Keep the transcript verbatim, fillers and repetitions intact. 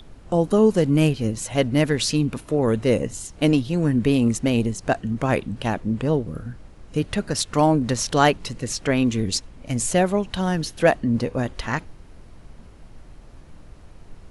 Although the natives had never seen before this any human beings made as Button-Bright and Cap'n Bill were, they took a strong dislike to the strangers and several times threatened to attack